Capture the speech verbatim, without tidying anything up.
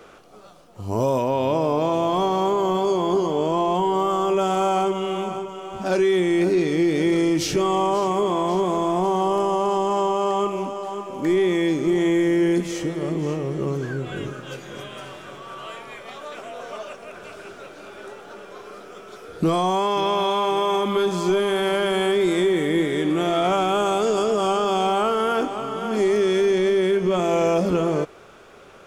عالم پریشان می شود نام زینب می برد